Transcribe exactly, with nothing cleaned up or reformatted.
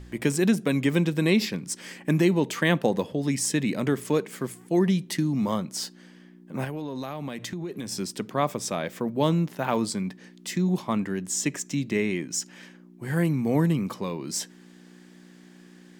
because it has been given to the nations, and they will trample the holy city underfoot for forty-two months. And I will allow my two witnesses to prophesy for one thousand two hundred sixty days, wearing mourning clothes.